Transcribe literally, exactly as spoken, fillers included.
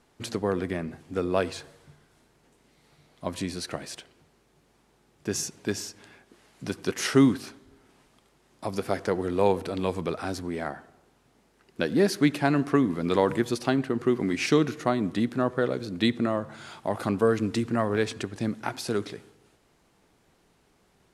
to the world again the light of Jesus Christ. This, this, the, the truth of the fact that we're loved and lovable as we are. That yes, we can improve, and the Lord gives us time to improve, and we should try and deepen our prayer lives, and deepen our, our conversion, deepen our relationship with Him, absolutely.